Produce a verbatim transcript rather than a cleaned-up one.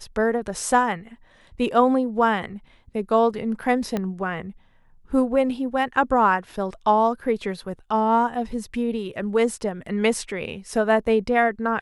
bird of the sun, the only one, the gold and crimson one, who when he went abroad filled all creatures with awe of his beauty and wisdom and mystery, so that they dared not